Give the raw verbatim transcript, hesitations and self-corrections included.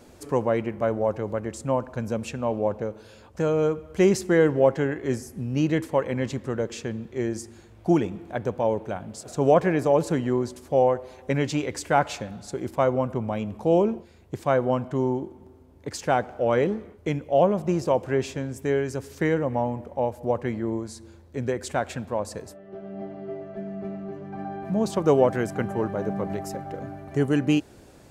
It's provided by water, but it's not consumption of water. The place where water is needed for energy production is cooling at the power plants. So water is also used for energy extraction. So if I want to mine coal, if I want to extract oil, in all of these operations there is a fair amount of water use in the extraction process. Most of the water is controlled by the public sector. There will be